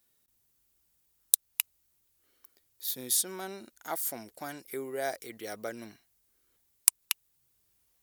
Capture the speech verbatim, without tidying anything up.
Nsuomnam afam kwan ewura eduaba no mu.